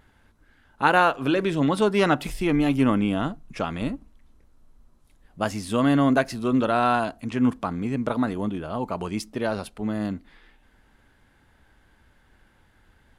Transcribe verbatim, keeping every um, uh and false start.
Άρα βλέπεις όμως ότι αναπτύχθηκε μια κοινωνία, τσάμε, βασιζόμενο, εντάξει, τότε τώρα είναι νουρπαμί, δεν πραγματικό του είδα, ο Καποδίστριας, ας πούμε,